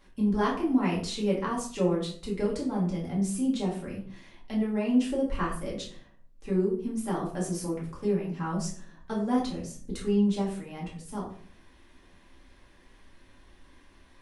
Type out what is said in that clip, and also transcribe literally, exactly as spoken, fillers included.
In black and white, she had asked George to go to London and see Geoffrey, and arrange for the passage, through himself as a sort of clearing-house, of letters between Geoffrey and herself.